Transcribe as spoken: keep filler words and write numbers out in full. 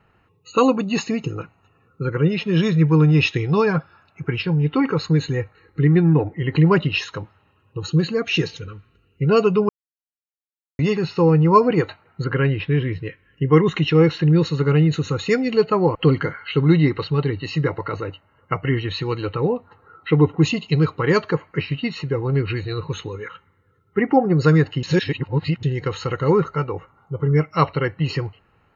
Стало быть, действительно, в заграничной жизни было нечто иное, и причем не только в смысле племенном или климатическом, но в смысле общественном. И надо думать, свидетельствовало не во вред заграничной жизни, ибо русский человек стремился за границу совсем не для того только, чтобы людей посмотреть и себя показать, а прежде всего для того, чтобы вкусить иных порядков, ощутить себя в иных жизненных условиях. Припомним заметки путешественников сороковых годов, например, автора писем